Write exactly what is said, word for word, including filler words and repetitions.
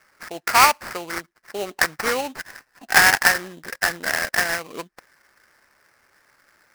for carp, so we formed a guild, uh, and, and uh, uh,